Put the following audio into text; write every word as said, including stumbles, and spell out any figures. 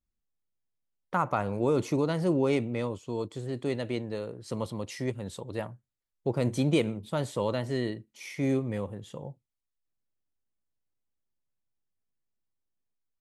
大阪我有去过，但是我也没有说就是对那边的什么什么区很熟这样。我可能景点算熟，但是区没有很熟。